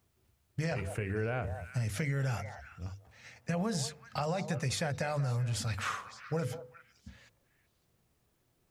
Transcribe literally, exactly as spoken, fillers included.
Yeah. They figure it out. And they figure it out. That was, I like that they sat down though and just like, what if,